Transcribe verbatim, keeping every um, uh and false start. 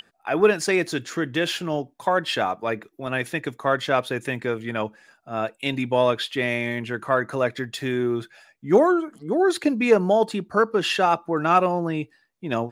I wouldn't say it's a traditional card shop. Like when I think of card shops, I think of, you know, uh, Indie Ball Exchange or Card Collector two. Your, yours can be a multi-purpose shop where not only, you know,